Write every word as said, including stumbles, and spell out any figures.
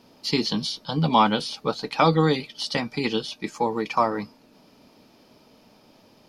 seasons in the minors with the Calgary Stampeders before retiring.